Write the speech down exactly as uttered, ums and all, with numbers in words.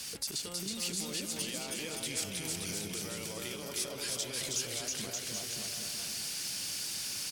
Het is wel een nieuwtje voor je. Ja, relatief natuurlijk. We werden al eerder op veiligheidsregels geraakt.